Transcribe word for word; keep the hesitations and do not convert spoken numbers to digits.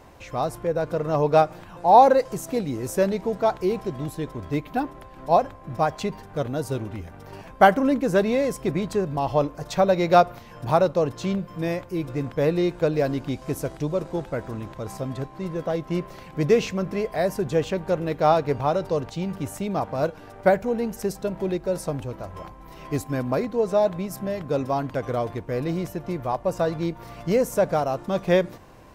विश्वास पैदा करना होगा और इसके लिए सैनिकों का एक दूसरे को देखना और बातचीत करना जरूरी है। पेट्रोलिंग के जरिए इसके बीच माहौल अच्छा लगेगा। भारत और चीन ने एक दिन पहले कल यानी कि इक्कीस अक्टूबर को पेट्रोलिंग पर समझौते जताई थी। विदेश मंत्री एस जयशंकर ने कहा कि भारत और चीन की सीमा पर पेट्रोलिंग सिस्टम को लेकर समझौता हुआ। इसमें मई दो हज़ार बीस में गलवान टकराव के पहले ही स्थिति वापस आएगी। ये सकारात्मक है।